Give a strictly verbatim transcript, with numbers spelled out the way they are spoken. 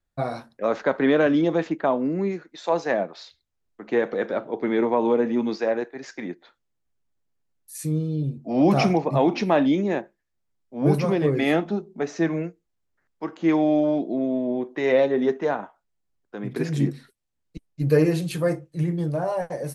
Ah, Ela vai ficar, a primeira linha vai ficar um e, e só zeros, porque é, é- o primeiro valor ali no zero é prescrito. sim. O último, Tá. a última linha, o último Mesma coisa. elemento vai ser um, porque o, o T L ali é T A, também Entendi. prescrito. E daí a gente vai eliminar essa